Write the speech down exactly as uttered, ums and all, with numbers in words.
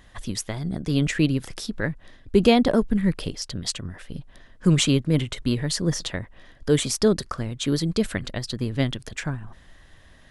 Matthews then, at the entreaty of the keeper, began to open her case to Mister Murphy, whom she admitted to be her solicitor, though she still declared she was indifferent as to the event of the trial.